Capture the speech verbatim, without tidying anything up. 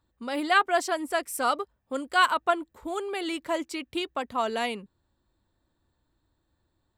महिला प्रशंसकसभ हुनका अपन खूनमे लिखल चिट्ठी पठौलनि।